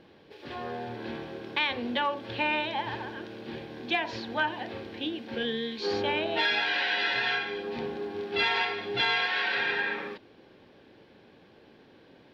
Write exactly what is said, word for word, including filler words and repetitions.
and don't care just what people say.